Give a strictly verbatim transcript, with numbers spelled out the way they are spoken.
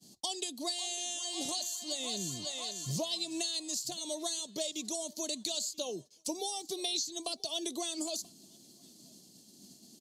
Underground Hustling, Volume nine this time around, baby, going for the gusto. For more information about the Underground Hustle,